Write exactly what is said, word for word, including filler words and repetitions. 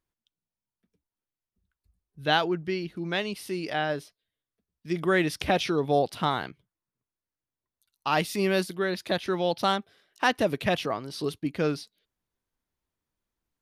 That would be who many see as the greatest catcher of all time. I see him as the greatest catcher of all time. I had to have a catcher on this list because